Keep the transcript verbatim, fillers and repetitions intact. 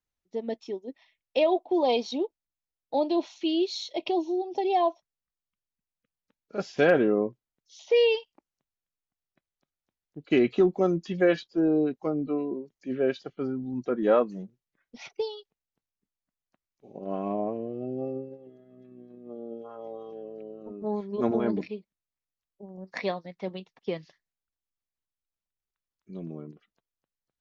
da Matilde é o colégio onde eu fiz aquele voluntariado. A sério? Sim, O quê? Aquilo quando tiveste, quando tiveste a fazer voluntariado? sim. Ah, O mundo, não me o mundo, lembro. re- o mundo realmente é muito pequeno. Não me lembro.